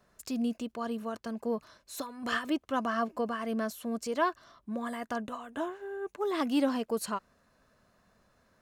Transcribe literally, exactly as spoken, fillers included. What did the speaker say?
G S T नीति परिवर्तनको सम्भावित प्रभावको बारेमा सोचेर मलाई त डर डर पो लागिरहेको छ।